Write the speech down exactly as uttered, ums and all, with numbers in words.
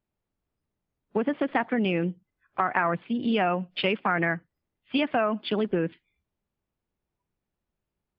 With us this afternoon are our C E O, Jay Farner, C F O, Julie Booth,